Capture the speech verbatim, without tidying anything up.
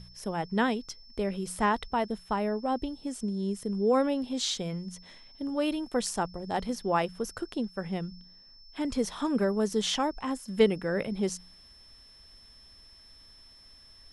So at night, there he sat by the fire rubbing his knees and warming his shins and waiting for supper that his wife was cooking for him. And his hunger was as sharp as vinegar and his